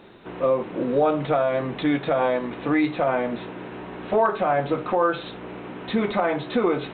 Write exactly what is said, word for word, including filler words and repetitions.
of one time, two time, three times, four times. Of course, two times two is